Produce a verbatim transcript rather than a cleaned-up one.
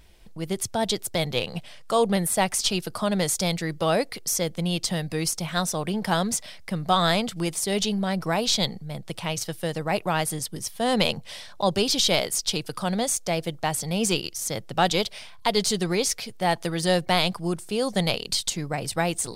with its budget spending. Goldman Sachs chief economist Andrew Boak said the near-term boost to household incomes, combined with surging migration, meant the case for further rate rises was firming, while BetaShares chief economist David Bassanese said the budget added to the risk that the Reserve Bank would feel the need to raise rates